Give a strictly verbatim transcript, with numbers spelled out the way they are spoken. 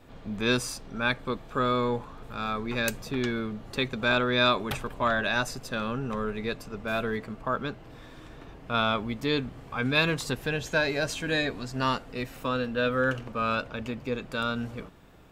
This MacBook Pro, uh, we had to take the battery out, which required acetone in order to get to the battery compartment. Uh, we did, I managed to finish that yesterday. It was not a fun endeavor, but I did get it done. It,